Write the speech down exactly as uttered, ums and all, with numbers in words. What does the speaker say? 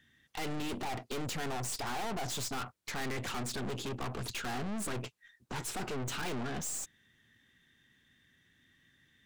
and meet that internal style that's just not trying to constantly keep up with trends, like, that's fucking timeless.